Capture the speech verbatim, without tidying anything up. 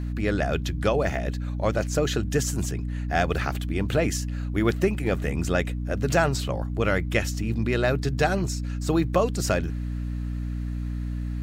be allowed to go ahead, or that social distancing uh, would have to be in place. We were thinking of things like uh, the dance floor. Would our guests even be allowed to dance? So we've both decided